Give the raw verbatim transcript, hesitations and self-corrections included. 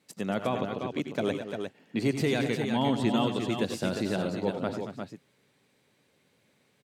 Sitten nämä kaupat tosi pitkälle, niin sitten sen jälkeen, kun mä oon siinä autossa itsessään sisällä, niin mä sitten